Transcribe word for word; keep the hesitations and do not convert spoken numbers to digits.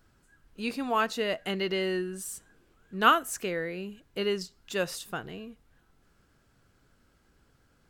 You can watch it and it is not scary. It is just funny.